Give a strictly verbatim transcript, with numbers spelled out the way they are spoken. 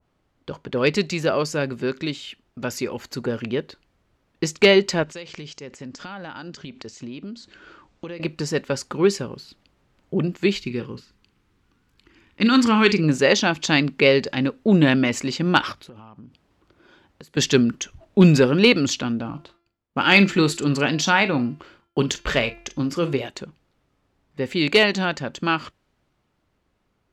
Doch bedeutet diese Aussage wirklich, was sie oft suggeriert? Ist Geld tatsächlich der zentrale Antrieb des Lebens oder gibt es etwas Größeres und Wichtigeres? In unserer heutigen Gesellschaft scheint Geld eine unermessliche Macht zu haben. Es bestimmt unseren Lebensstandard, beeinflusst unsere Entscheidungen und prägt unsere Werte. Wer viel Geld hat, hat Macht.